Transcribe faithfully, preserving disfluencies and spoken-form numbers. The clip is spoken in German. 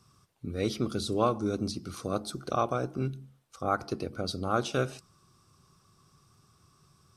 In welchem Ressort würden Sie bevorzugt arbeiten?, fragte der Personalchef.